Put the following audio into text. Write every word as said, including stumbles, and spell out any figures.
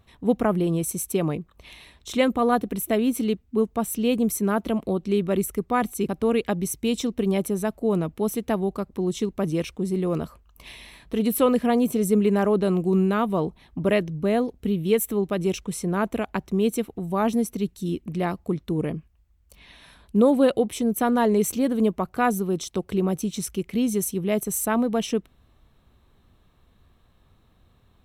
в управление системой. Член Палаты представителей был последним сенатором от лейбористской партии, который обеспечил принятие закона после того, как получил поддержку «зеленых». Традиционный хранитель земли народа Нгуннавал Брэд Белл приветствовал поддержку сенатора, отметив важность реки для культуры. Новое общенациональное исследование показывает, что климатический кризис является самой большой